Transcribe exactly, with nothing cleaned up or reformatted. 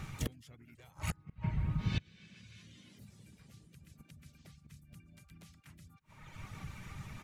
Responsabilidad.